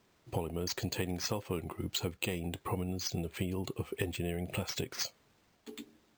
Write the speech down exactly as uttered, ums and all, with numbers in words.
Polymers containing sulfone groups have gained prominence in the field of engineering plastics.